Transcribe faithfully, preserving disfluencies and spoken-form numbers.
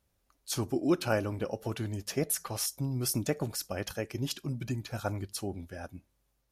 Zur Beurteilung der Opportunitätskosten müssen Deckungsbeiträge nicht unbedingt herangezogen werden.